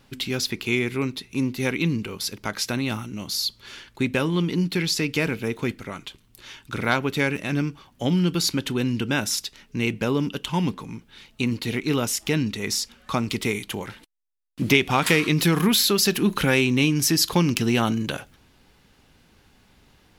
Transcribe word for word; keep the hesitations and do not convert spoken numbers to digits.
utias fecerunt inter Indos et Paxtanianos, qui bellum inter se gerere coeperant. Graviter enim omnibus metuendum est, ne bellum atomicum inter illas gentes concitetur. De pace inter Russos et Ukrainensis concilianda.